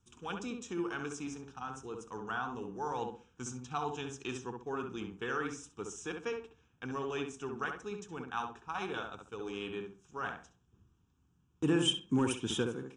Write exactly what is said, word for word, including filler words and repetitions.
twenty-two embassies and consulates around the world whose intelligence is reportedly very specific and relates directly to an Al-Qaeda-affiliated threat. It is more specific.